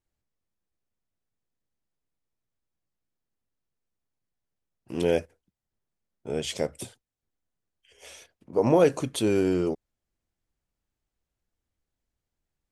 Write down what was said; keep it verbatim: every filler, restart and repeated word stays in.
Ouais, ouais, je capte. Bah, moi, écoute, euh,